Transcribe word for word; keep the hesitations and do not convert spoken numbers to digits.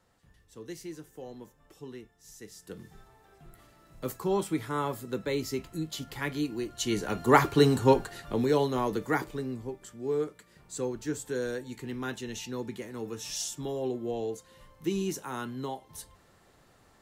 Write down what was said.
So this is a form of pulley system. Of course, we have the basic uchikagi, which is a grappling hook, and we all know how the grappling hooks work. So just uh, you can imagine a shinobi getting over smaller walls. These are not